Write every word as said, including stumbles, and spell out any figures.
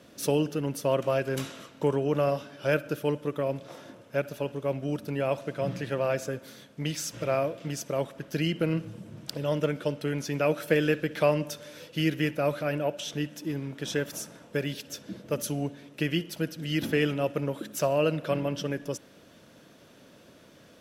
sollten. Und zwar bei dem Corona-Härtefallprogramm. Härtefallprogramm wurden ja auch bekanntlicherweise Missbrauch, Missbrauch betrieben. In anderen Kantonen sind auch Fälle bekannt. Hier wird auch ein Abschnitt im Geschäftsbericht dazu gewidmet. Wir fehlen aber noch Zahlen. Kann man schon etwas